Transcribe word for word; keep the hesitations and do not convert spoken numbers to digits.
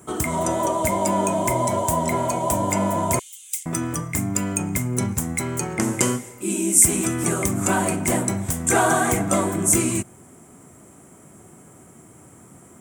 Ezekiel cried them dry bones.